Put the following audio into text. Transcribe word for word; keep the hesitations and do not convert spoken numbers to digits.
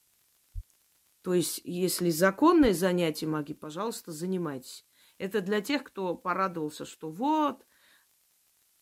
То есть, если законное занятие магии, пожалуйста, занимайтесь. Это для тех, кто порадовался, что вот,